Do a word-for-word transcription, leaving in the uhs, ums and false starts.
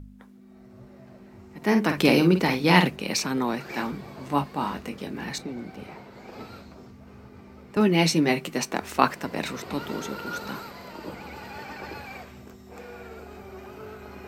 Ja tämän takia ei ole mitään järkeä sanoa, että on vapaa tekemään syntiä. Toinen esimerkki tästä fakta versus totuusjutusta.